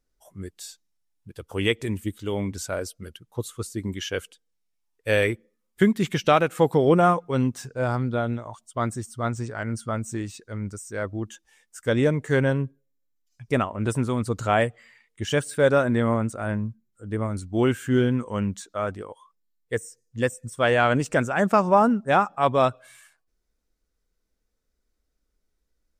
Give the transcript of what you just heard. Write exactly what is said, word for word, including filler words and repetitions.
mit, mit der Projektentwicklung, das heißt mit kurzfristigem Geschäft, äh, pünktlich gestartet vor Corona und äh, haben dann auch zwanzig zwanzig, einundzwanzig ähm, das sehr gut skalieren können. Genau, und das sind so unsere drei Geschäftsfelder, in denen wir uns allen, in denen wir uns wohlfühlen und äh, die auch jetzt die letzten zwei Jahre nicht ganz einfach waren, ja, aber